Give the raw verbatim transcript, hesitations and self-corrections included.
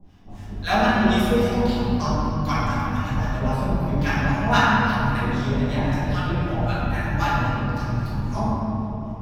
แล้วมันมีช่วยให้ต้องทำตอนก่อนทำนะครับแต่ว่าเขาคุยกันว่าทำอะไรดีอะไรเงี้ยทำเป็นหมอแบบนั้นว่าทำเนาะ